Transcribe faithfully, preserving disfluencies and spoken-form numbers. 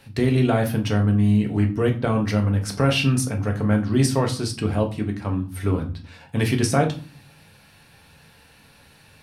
Daily life in Germany, we break down German expressions and recommend resources to help you become fluent. And if you decide